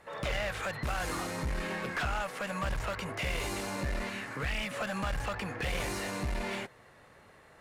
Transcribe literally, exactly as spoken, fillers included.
Air for the bottle, a car for the motherfucking dead, rain for the motherfucking bands.